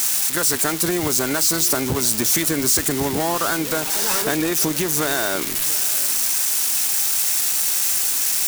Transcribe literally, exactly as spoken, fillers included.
Because the country was a nacist and was defeated in the Second World War, and uh, and if we give uh,